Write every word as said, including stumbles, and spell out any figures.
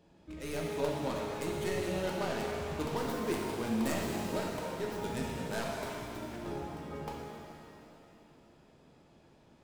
A M twelve twenty, A J in Atlantic, the place to be when Nancy West hits the Peninsula Valley.